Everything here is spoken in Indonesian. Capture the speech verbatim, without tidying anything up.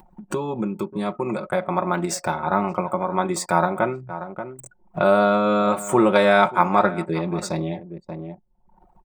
Itu bentuknya pun nggak kayak kamar mandi sekarang. Kalau kamar mandi sekarang kan sekarang kan, eee, full kayak kamar gitu ya biasanya biasanya.